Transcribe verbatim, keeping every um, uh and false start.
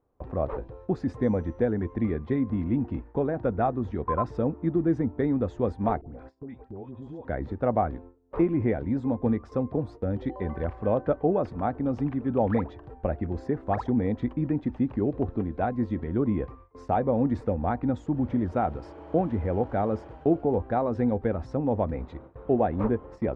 Frota. O sistema de telemetria J D Link coleta dados de operação e do desempenho das suas máquinas em todos os locais de trabalho. Ele realiza uma conexão constante entre a frota ou as máquinas individualmente, para que você facilmente identifique oportunidades de melhoria, saiba onde estão máquinas subutilizadas, onde relocá-las ou colocá-las em operação novamente, ou ainda se as